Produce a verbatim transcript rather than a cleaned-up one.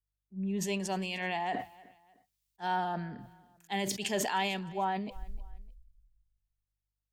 musings on the internet. Um, and it's because I am one